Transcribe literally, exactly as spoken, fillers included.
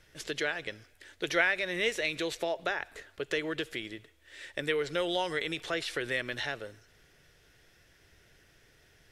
It's the dragon. The dragon and his angels fought back, but they were defeated, and there was no longer any place for them in heaven.